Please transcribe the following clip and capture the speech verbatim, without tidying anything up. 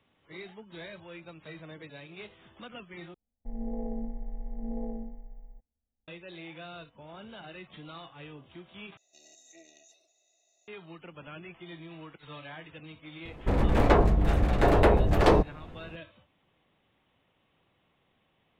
Facebook जो है वो एकदम सही समय पे जाएंगे, मतलब फेसबुक लेगा कौन? अरे चुनाव आयोग, क्योंकि वोटर बनाने के लिए न्यू वोटर्स और ऐड करने के लिए जहाँ पर